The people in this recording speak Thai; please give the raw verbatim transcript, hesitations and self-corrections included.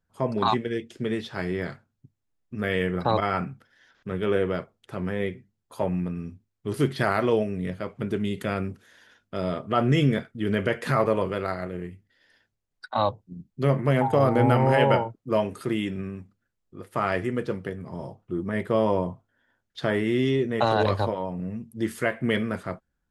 ข้อมูครับลที่ไม่ได้ไม่ได้ใช้อ่ะในหลัครับงบ้านมันก็เลยแบบทำให้คอมมันรู้สึกช้าลงอย่างเงี้ยครับมันจะมีการเอ่อ running อ่ะอยู่ในแบ็กกราวด์ตลอดเวลาเลยครับแล้วไม่งั้อ๋อนก็แนะนำให้แบบลองคลีนไฟล์ที่ไม่จำเป็นออกหรือไม่ก็ใช้ในได้ตัวครับของ defragment นะครับ